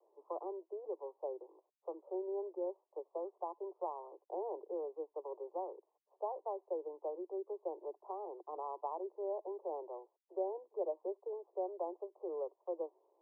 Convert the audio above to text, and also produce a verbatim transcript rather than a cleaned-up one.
for unbeatable savings, from premium gifts to show-stopping flowers and irresistible desserts. Start by saving thirty-three percent with Time on all body care and candles. Then get a fifteen stem bunch of tulips for the